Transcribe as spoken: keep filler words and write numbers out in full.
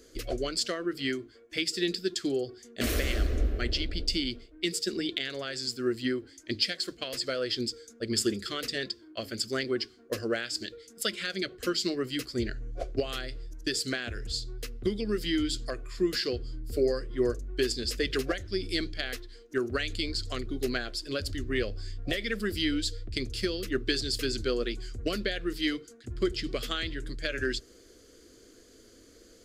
a one-star review, paste it into the tool, and bam, my G P T instantly analyzes the review and checks for policy violations like misleading content, offensive language, or harassment. It's like having a personal review cleaner. Why this matters. Google reviews are crucial for your business. They directly impact your rankings on Google Maps. And let's be real, negative reviews can kill your business visibility. One bad review could put you behind your competitors